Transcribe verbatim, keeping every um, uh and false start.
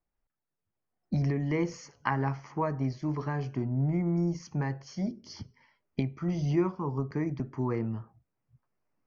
Il laisse à la fois des ouvrages de numismatique et plusieurs recueils de poèmes.